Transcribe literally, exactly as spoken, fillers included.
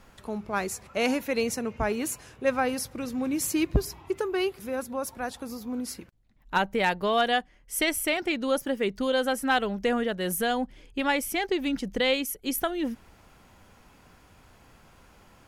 Compliance é referência no país, levar isso para os municípios e também ver as boas práticas dos municípios. Até agora, sessenta e duas prefeituras assinaram um termo de adesão e mais cento e vinte e três estão em